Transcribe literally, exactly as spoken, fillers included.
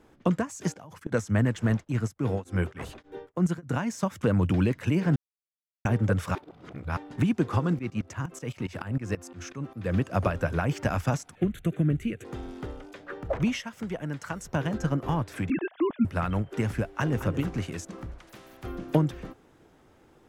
Und das ist auch für das Management Ihres Büros möglich. Unsere drei Softwaremodule klären die entscheidenden Fragen. Wie bekommen wir die tatsächlich eingesetzten Stunden der Mitarbeiter leichter erfasst und dokumentiert? Wie schaffen wir einen transparenteren Ort für die Ressourcenplanung, der für alle verbindlich ist? Und